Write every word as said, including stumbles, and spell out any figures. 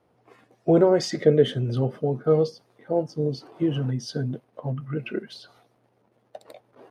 When icy conditions are forecast, councils usually send out gritters.